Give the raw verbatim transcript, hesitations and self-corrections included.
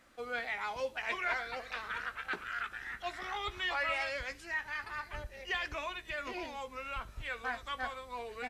我操你！哎呀，呀，狗的节目我们了，也是他妈的我们。